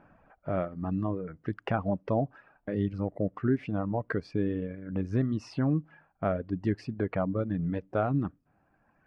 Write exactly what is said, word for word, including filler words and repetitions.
heu, maintenant, heu, plus de quarante ans et ils ont conclu finalement que c'est les émissions, heu, de dioxyde de carbone et de méthane